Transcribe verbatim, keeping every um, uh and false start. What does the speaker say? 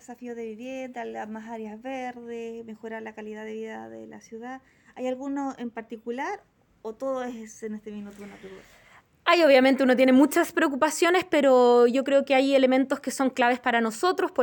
desafíos de vivienda, las más áreas verdes, mejorar la calidad de vida de la ciudad. ¿Hay alguno en particular o todo es en este minuto una preocupación? Hay, obviamente, uno tiene muchas preocupaciones, pero yo creo que hay elementos que son claves para nosotros.